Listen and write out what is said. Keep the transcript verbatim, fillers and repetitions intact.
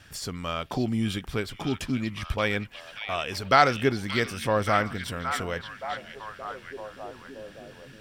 some uh, cool music, play, some cool tunage playing. Uh, it's about as good as it gets as far as I'm concerned. So I